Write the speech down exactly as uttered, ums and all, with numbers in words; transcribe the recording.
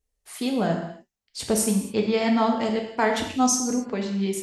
Fila? Tipo assim, ele é, no... ele é parte do nosso grupo hoje em dia.